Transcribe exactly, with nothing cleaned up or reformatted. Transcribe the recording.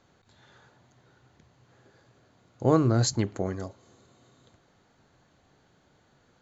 он нас не понял